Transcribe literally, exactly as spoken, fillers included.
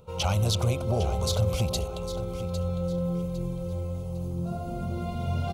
China's Great Wall was completed.